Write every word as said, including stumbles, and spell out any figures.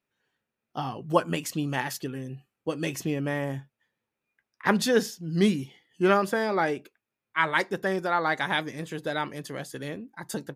uh, what makes me masculine, what makes me a man. I'm just me. You know what I'm saying? Like, I like the things that I like. I have the interests that I'm interested in. I took the